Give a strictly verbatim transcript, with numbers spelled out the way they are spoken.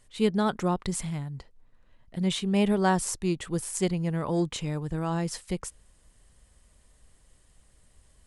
She had not dropped his hand, and as she made her last speech was sitting in her old chair with her eyes fixed